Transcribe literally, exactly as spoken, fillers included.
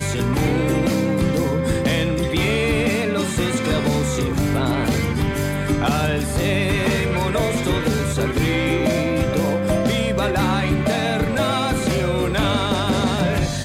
El mundo en pie, los esclavos se van. Alcémonos todos al grito. ¡Viva la internacional!